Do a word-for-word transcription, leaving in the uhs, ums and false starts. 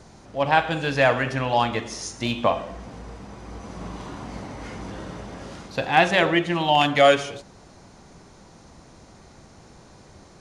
What happens is our original line gets steeper. So as our original line goes,